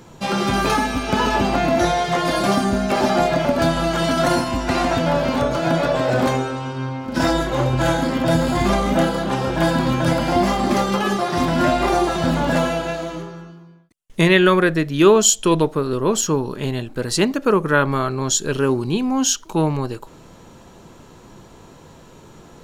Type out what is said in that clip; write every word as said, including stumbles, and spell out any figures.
En el nombre de Dios Todopoderoso, en el presente programa nos reunimos como de